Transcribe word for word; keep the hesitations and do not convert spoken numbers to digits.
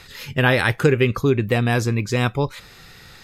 And I, I could have included them as an example.